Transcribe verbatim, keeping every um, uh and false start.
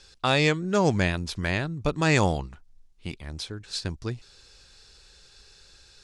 "I am no man's man but my own," he answered simply.